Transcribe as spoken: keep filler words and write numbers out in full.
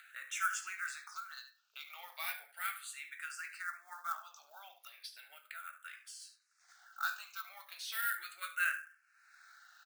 and church leaders included, ignore Bible prophecy because they care more about what the world thinks than what God thinks. I think they're more concerned with what that